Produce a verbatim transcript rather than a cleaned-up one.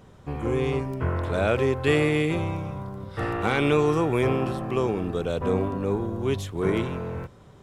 Green, cloudy day. I know the wind is blowing, but I don't know which way.